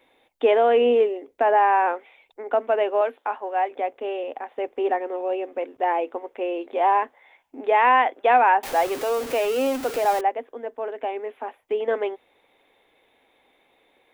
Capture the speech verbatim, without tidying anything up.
Quiero ir para un campo de golf a jugar ya que hace pila que no voy en verdad y como que ya, ya, ya basta. Yo tengo que ir porque la verdad que es un deporte que a mí me fascina, me